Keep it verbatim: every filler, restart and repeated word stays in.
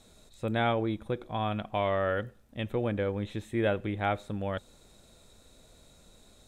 So now we click on our info window. We should see that we have some more